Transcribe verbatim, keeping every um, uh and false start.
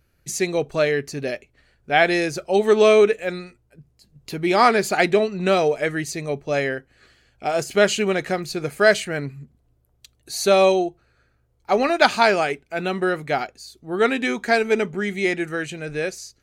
single player today. That is Overload, and to be honest, I don't know every single player, uh, especially when it comes to the freshmen. So I wanted to highlight a number of guys. We're going to do kind of an abbreviated version of this.